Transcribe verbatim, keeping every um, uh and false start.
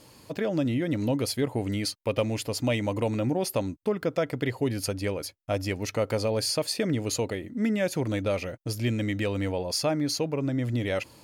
Смотрел на нее немного сверху вниз, потому что с моим огромным ростом только так и приходится делать. А девушка оказалась совсем невысокой, миниатюрной даже, с длинными белыми волосами, собранными в неряшку.